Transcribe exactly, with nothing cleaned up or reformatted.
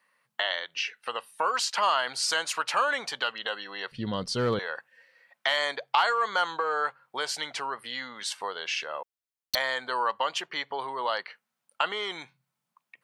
Edge for the first time since returning to W W E a few months earlier. And I remember listening to reviews for this show, and there were a bunch of people who were like, I mean,